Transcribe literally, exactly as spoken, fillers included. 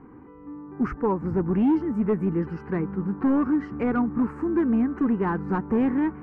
Os povos aborígenes e das ilhas do Estreito de Torres eram profundamente ligados à terra